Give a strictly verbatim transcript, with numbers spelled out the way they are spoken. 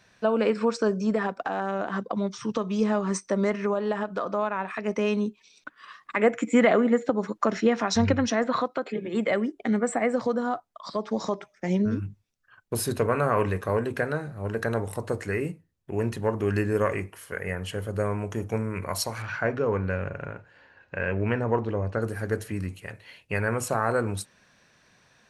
لو لقيت فرصة جديدة هبقى هبقى مبسوطة بيها وهستمر، ولا هبدأ ادور على حاجة تاني. حاجات كتيرة قوي لسه بفكر فيها، فعشان كده مم. مش عايزة اخطط لبعيد قوي، انا بس عايزة اخدها خطوة خطوة، فاهمني؟ مم. بصي، طب انا هقول لك هقول لك انا هقول لك انا بخطط لايه، وانت برضو قولي لي رايك في، يعني شايفه ده ممكن يكون اصح حاجه ولا؟ آه، ومنها برضو لو هتاخدي حاجات في ايدك يعني. يعني أنا مثلا على المستوى